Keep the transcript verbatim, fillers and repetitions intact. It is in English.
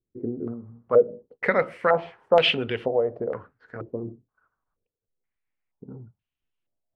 but kind of fresh, fresh in a different way too. It's kind of fun. Yeah.